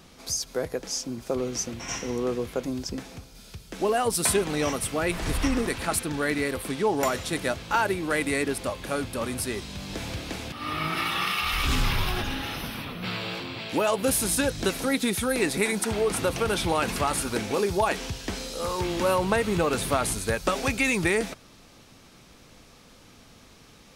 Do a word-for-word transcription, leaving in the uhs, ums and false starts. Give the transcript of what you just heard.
Sprockets and fillers and all the little fittings. Yeah. Well, ours are certainly on its way. If you need a custom radiator for your ride, check out r d radiators dot co dot n z. Well, this is it. The three two three is heading towards the finish line faster than Willie White. Oh, well, maybe not as fast as that, but we're getting there.